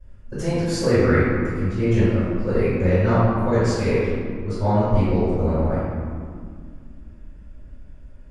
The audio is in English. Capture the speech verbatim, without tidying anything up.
The taint of slavery, the contagion of a plague they had not quite escaped, was on the people of Illinois.